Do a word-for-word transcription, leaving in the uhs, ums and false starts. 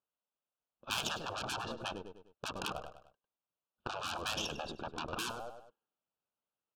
Aici se vorbește despre păcat. Dacă vorbește despre păcat,